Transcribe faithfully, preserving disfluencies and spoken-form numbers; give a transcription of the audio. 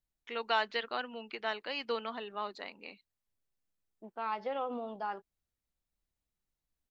Kilo गाजर का और मूंग की दाल का, ये दोनों हलवा हो जाएंगे। गाजर और मूंग दाल।